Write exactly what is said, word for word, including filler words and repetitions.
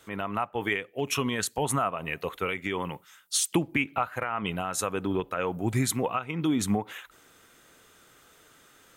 mi nám napovie, o čom je spoznávanie tohto regiónu. Stupy a chrámy nás zavedú do tajov buddhizmu a hinduizmu,